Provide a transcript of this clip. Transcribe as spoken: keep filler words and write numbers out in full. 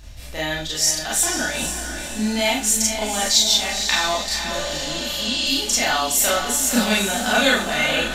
Then just a summary. Next, let's check out the details. So this is going the other way.